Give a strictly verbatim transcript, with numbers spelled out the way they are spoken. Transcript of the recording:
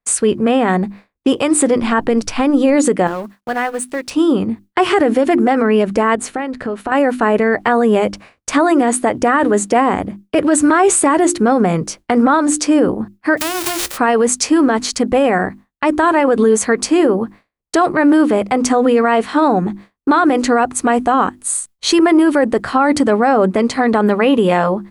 Sweet man, the incident happened ten years ago, when I was thirteen. I had a vivid memory of Dad's friend co-firefighter, Elliot, telling us that Dad was dead. It was my saddest moment, and Mom's too. Her anguish cry was too much to bear. I thought I would lose her too. Don't remove it until we arrive home. Mom interrupts my thoughts. She maneuvered the car to the road, then turned on the radio.